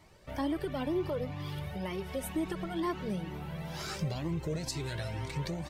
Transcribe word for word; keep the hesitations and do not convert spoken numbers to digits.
তাহলে ওকে বারণ করো, লাইফ রিস্ক নিয়ে তো কোনো লাভ নেই। বারণ করেছি ম্যাডাম, কিন্তু